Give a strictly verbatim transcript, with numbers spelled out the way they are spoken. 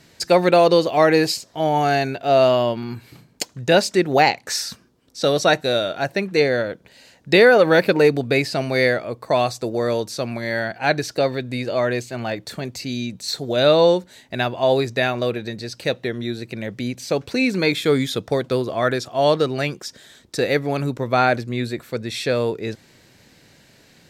Discovered all those artists on um, Dusted Wax. So it's like a, I think they're, they're a record label based somewhere across the world somewhere. I discovered these artists in like twenty twelve, and I've always downloaded and just kept their music and their beats. So please make sure you support those artists. All the links to everyone who provides music for the show is